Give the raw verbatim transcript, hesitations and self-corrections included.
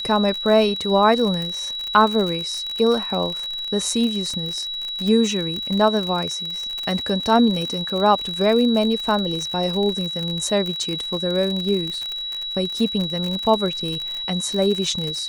become a prey to idleness, avarice, ill health, lasciviousness, usury, and other vices, and contaminate and corrupt very many families by holding them in servitude for their own use, by keeping them in poverty and slavishness,